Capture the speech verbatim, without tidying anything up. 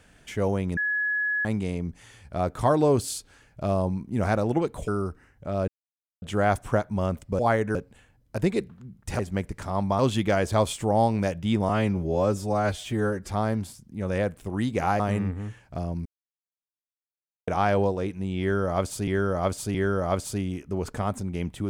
showing in the game. Uh, Carlos, um, you know, had a little bit quieter uh, draft prep month, but quieter. I think it tells make the combine. Tells you guys how strong that D line was last year. At times, you know, they had three guys. Mm-hmm. Um, at Iowa late in the year, obviously, year, obviously, year, obviously, the Wisconsin game too.